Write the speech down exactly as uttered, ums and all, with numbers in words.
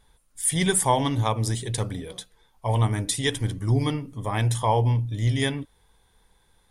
Viele Formen haben sich etabliert, ornamentiert mit Blumen, Weintrauben, Lilien.